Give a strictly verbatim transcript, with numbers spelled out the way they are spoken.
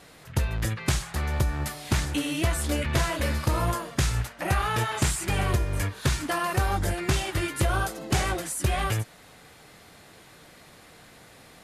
И если далеко рассвет, дорогами ведет белый свет.